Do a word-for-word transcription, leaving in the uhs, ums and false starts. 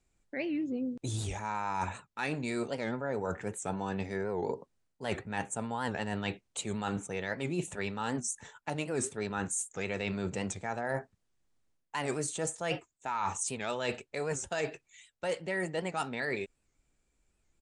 Crazy. Yeah, I knew, like, I remember I worked with someone who, like, met someone, and then, like, two months later, maybe three months, I think it was three months later, they moved in together. And it was just, like, fast, you know, like, it was like, but they're, then they got married.